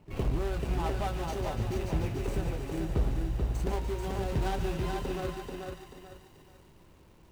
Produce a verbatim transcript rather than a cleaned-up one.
Word from my partner, so I bitch, make it simple, dude. Smoking on that,